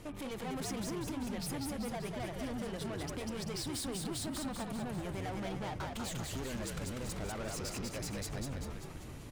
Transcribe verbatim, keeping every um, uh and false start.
Celebramos el veinte aniversario de la declaración de los monasterios de Suso y Buso como patrimonio de la humanidad. Aquí surgieron las primeras palabras escritas en español.